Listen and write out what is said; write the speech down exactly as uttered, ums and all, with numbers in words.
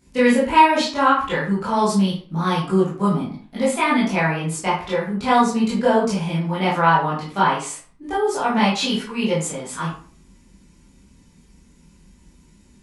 There is a parish doctor who calls me my good woman, and a sanitary inspector who tells me to go to him whenever I want advice. Those are my chief grievances. I